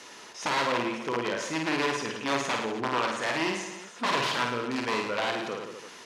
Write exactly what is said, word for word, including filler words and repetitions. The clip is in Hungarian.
Szávai Viktória színművész és Gyógyszabó Udor zenész, Maros Sándor műveiből állított